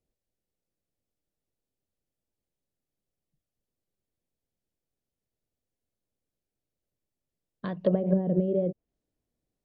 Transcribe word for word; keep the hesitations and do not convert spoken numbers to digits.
आज तो मैं घर में ही रहती